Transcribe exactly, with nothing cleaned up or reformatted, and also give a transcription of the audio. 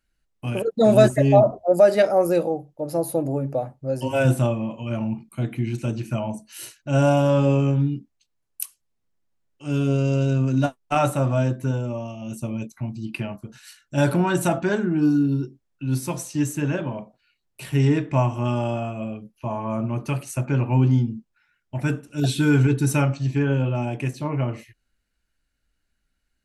Ouais, On va, dire- zéro. on va dire un zéro, comme ça on s'embrouille pas. Vas-y. Ouais, ça va. Ouais, on calcule juste la différence. Euh, euh, là, ça va être, euh, ça va être compliqué un peu. Euh, comment il s'appelle le, le sorcier célèbre créé par, euh, par un auteur qui s'appelle Rowling? En fait, je vais te simplifier la question car je